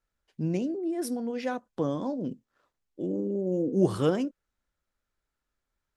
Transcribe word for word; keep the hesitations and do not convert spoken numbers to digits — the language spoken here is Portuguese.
Nem mesmo no Japão, o o ranking